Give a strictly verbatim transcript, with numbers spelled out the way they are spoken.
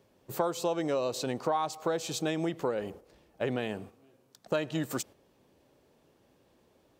first loving us, and in Christ's precious name we pray. Amen. Thank you for